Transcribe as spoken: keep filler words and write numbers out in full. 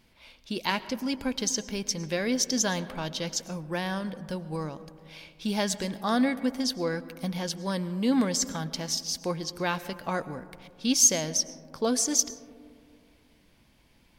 He actively participates in various design projects around the world. He has been honored with his work and has won numerous contests for his graphic artwork. He says, closest